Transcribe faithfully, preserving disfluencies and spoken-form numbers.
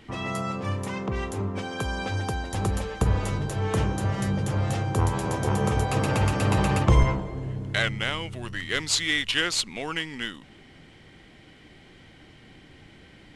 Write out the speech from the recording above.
And now for the M C H S Morning News.